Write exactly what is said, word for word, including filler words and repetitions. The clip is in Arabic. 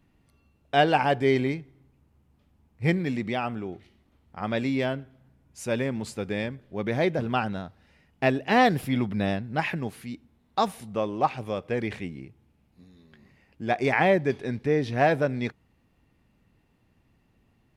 العدالة هن اللي بيعملوا عمليا سلام مستدام. وبهيدا المعنى الآن في لبنان نحن في أفضل لحظة تاريخية لإعادة إنتاج هذا النقاش